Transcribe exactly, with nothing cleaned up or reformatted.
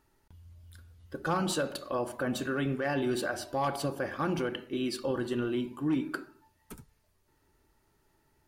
The concept of considering values as parts of a hundred is originally Greek.